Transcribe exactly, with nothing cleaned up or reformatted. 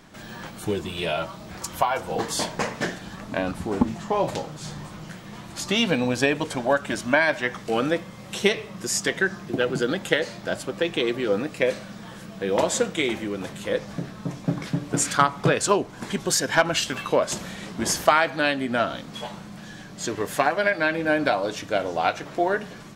for the uh, five volts and for the twelve volts. Stephen was able to work his magic on the kit, the sticker that was in the kit. That's what they gave you in the kit. They also gave you in the kit this top glass. Oh, people said, how much did it cost? It was five ninety-nine. So for five hundred ninety-nine dollars, you got a logic board,